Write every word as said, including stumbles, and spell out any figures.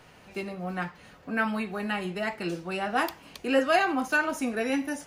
Tienen una, una muy buena idea que les voy a dar. Y les voy a mostrar los ingredientes